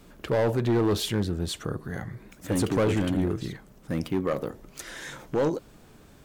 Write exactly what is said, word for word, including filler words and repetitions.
To all the dear listeners of this program, Thank it's a pleasure to be with you. Thank you, brother. Well,